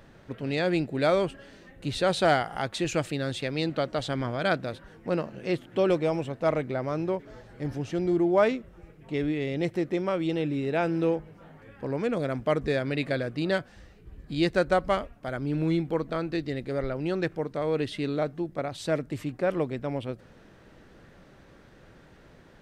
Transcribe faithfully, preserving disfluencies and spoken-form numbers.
Oportunidades vinculados quizás a acceso a financiamiento a tasas más baratas. Bueno, es todo lo que vamos a estar reclamando en función de Uruguay, que en este tema viene liderando por lo menos gran parte de América Latina, y esta etapa para mí muy importante tiene que ver la Unión de Exportadores y el LATU para certificar lo que estamos haciendo.